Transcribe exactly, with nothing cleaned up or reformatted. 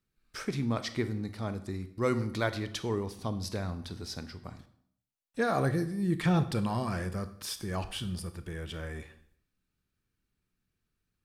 pretty much given the kind of the Roman gladiatorial thumbs down to the central bank. Yeah, like you can't deny that the options that the B O J